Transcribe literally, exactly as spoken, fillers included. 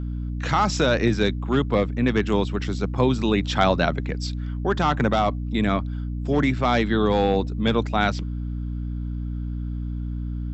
CASA is a group of individuals which are supposedly child advocates. We're talking about, you know, forty-five-year-old middle-class